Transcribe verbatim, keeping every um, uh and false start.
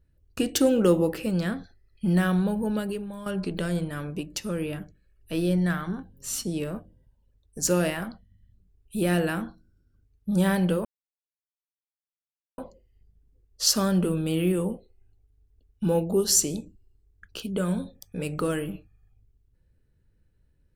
Ki tung lobo Kenya, nam mogo ma gimol gidonyo i nam Victoria aye nam Siyo, Zoya, Yala, Nyando, Sondu Miriu, Mogusi, ki dong Migori.